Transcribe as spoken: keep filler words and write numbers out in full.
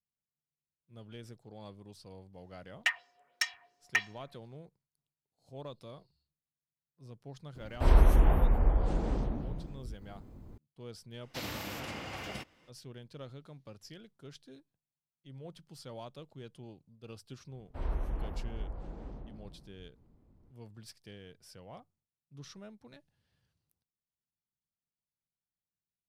навлезе коронавируса в България. Следователно, хората започнаха реално имоти на земя. Тоест не апартаменти, а се ориентираха към парцели, къщи, имоти по селата, което драстично качи имотите в близките села, до Шумен поне.